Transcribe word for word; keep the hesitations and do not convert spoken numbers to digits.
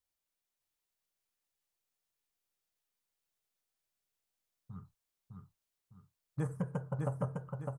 うん。うん。うん。で、で、で、